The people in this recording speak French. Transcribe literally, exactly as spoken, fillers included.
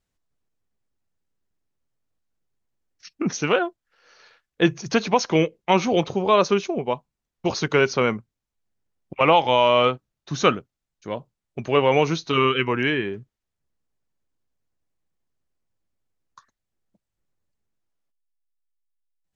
C'est vrai, hein? Et t- toi, tu penses qu'on un jour on trouvera la solution ou pas? Pour se connaître soi-même. Ou alors euh, tout seul, tu vois? On pourrait vraiment juste euh, évoluer et...